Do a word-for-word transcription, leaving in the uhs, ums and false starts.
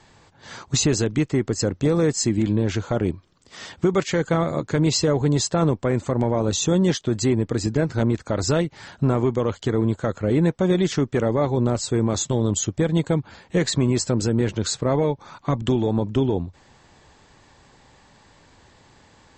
Усе забітыя і пацярпелыя цывільныя жыхары. Выбарчая камісія Афганістану паінфармавала сёння, што дзейны прэзідэнт Гамід Карзай на выбарах кіраўніка краіны павялічыў перавагу над сваім асноўным супернікам, экс-міністрам замежных справаў Абдулом Абдулом.